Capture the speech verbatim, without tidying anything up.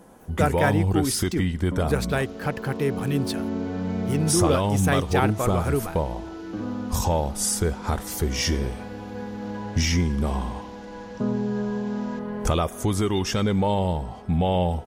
तरकारी को स्ट्यू जसलाई खटखटे भनिन्छ हिन्दू र ईसाई चाडपर्वहरूमा خاص حرف ژ ژینا تلفظ روشن ما ما